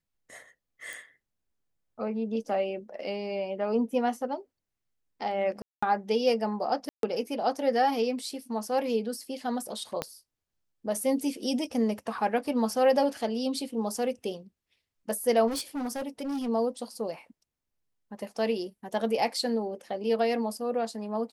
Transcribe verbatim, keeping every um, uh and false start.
قولي لي طيب، إيه لو انتي مثلا آه كنت معدية جنب قطر ولقيتي القطر ده هيمشي في مسار هيدوس فيه خمس أشخاص، بس انتي في ايدك انك تحركي المسار ده وتخليه يمشي في المسار التاني، بس لو مشي في المسار التاني هيموت شخص واحد، هتختاري ايه؟ هتاخدي اكشن وتخليه يغير مساره عشان يموت